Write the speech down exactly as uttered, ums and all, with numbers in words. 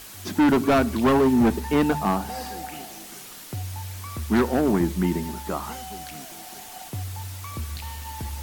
Spirit of God dwelling within us, we're always meeting with God.